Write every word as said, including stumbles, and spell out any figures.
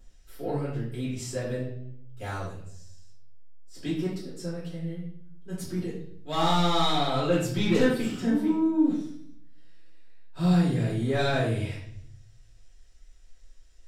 four hundred eighty-seven gallons. Speak into it, son. I can't hear you. Let's beat it. Wow. Let's beat it. Ten feet. Ten feet. Ay, ay, ay.